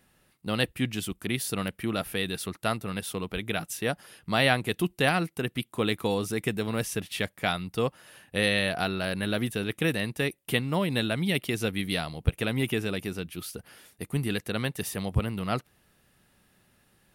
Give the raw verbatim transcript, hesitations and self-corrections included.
Non è più Gesù Cristo, non è più la fede soltanto, non è solo per grazia, ma è anche tutte altre piccole cose che devono esserci accanto eh, al, nella vita del credente, che noi nella mia chiesa viviamo, perché la mia chiesa è la chiesa giusta. E quindi letteralmente stiamo ponendo un altro